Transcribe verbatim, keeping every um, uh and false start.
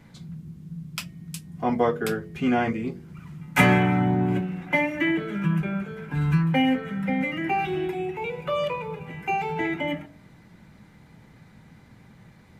humbucker P ninety.